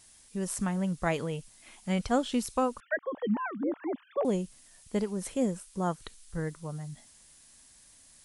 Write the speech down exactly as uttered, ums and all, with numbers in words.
He was smiling brightly, and until she spoke fully that it was his loved bird woman.